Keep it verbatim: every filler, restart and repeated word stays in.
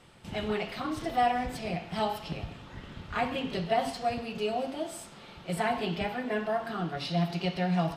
And when it comes to veterans health care, I think the best way we deal with this is I think every member of Congress should have to get their health